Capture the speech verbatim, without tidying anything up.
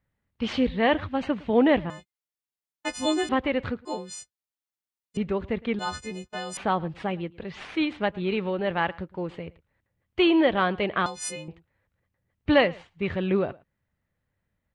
Die chirurg was 'n wonderwerk. Ek wonder wat het dit gekos. Die dogtertjie lag in self en sy weet presies wat hierdie wonderwerk gekos het. tien rand en elf sent. Plus die geloop.